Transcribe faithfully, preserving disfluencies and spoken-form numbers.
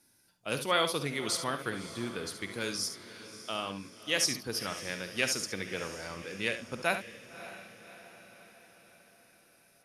Uh, that's why I also think it was smart for him to do this because, um, yes, he's pissing off Hannah. Yes, it's going to get around, and yet, but that